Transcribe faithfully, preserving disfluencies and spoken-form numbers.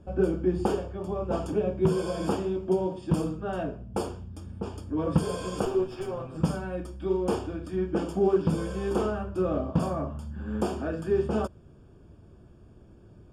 Да без всякого напряга возьми, Бог все знает. Во всяком случае он знает то, что тебе больше не надо. А, а здесь нам